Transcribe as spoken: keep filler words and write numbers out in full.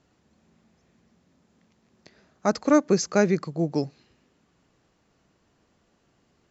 открой поисковик google